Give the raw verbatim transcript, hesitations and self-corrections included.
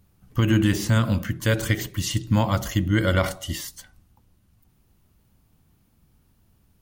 Peu de dessins ont pu être explicitement attribués à l'artiste.